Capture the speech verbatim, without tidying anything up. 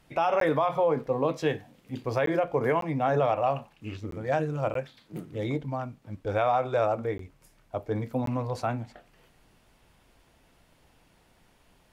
guitarra y el bajo, el troloche. Y pues ahí vi el acordeón y nadie lo agarraba. Y pues, ya yo lo agarré. Y ahí, man, empecé a darle, a darle. Y aprendí como unos dos años.